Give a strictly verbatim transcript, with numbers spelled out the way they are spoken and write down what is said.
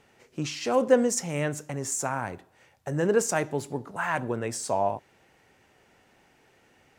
He showed them his hands and his side, and then the disciples were glad when they saw